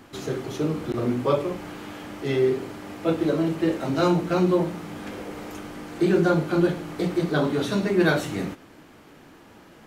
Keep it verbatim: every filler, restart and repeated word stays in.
Constitución del dos mil cuatro, eh, prácticamente andaban buscando, ellos andaban buscando, es, es, la motivación de ellos era la siguiente.